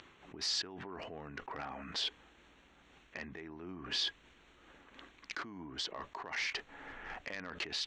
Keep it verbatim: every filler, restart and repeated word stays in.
with silver-horned crowns. And they lose. Coups are crushed. Anarchists